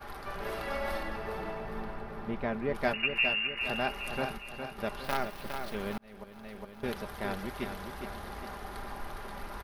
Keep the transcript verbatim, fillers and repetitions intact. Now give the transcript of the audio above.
มีการเรียกการเรียกการเรียกคณะระดับทราบฉุกเฉินในวันในวันเพื่อจัดการวิกฤตวิกฤต